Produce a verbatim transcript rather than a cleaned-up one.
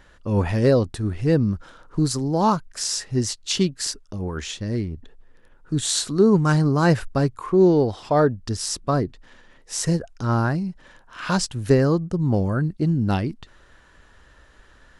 O hail to him whose locks his cheeks o'ershade, who slew my life by cruel hard despite. Said I, hast veiled the morn in night?